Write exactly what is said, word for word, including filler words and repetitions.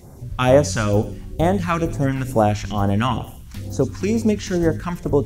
I S O, and how to turn the flash on and off. So please make sure you're comfortable